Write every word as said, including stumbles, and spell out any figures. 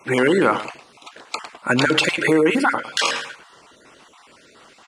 here either. And no tape here either.